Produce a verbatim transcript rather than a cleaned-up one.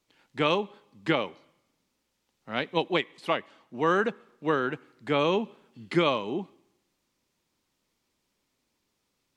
Go, go. All right? Oh, wait, sorry. Word, word, go, go.